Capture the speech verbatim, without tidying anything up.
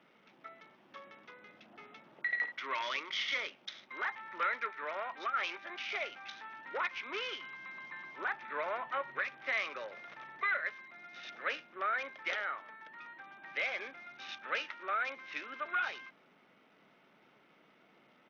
Drawing shapes. Let's learn to draw lines and shapes. Watch me. Let's draw a rectangle. First, straight line down. Then, straight line to the right.